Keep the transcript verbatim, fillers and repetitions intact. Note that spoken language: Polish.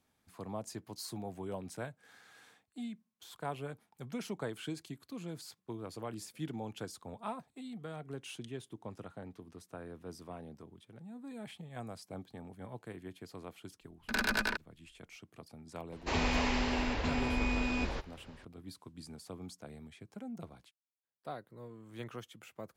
informacje podsumowujące i wskażę, wyszukaj wszystkich, którzy współpracowali z firmą czeską A i nagle trzydziestu kontrahentów dostaje wezwanie do udzielenia wyjaśnienia, a następnie mówią, ok, wiecie co, za wszystkie usługi dwadzieścia trzy procent zaległych. W naszym środowisku biznesowym stajemy się trendować. Tak, no w większości przypadków